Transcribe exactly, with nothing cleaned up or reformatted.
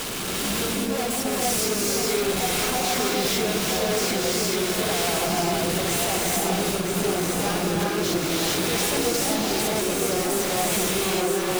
There's so much